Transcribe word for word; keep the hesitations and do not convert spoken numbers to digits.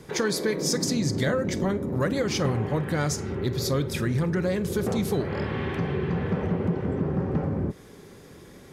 Retrospect sixties Garage Punk radio show and podcast, episode three hundred fifty-four.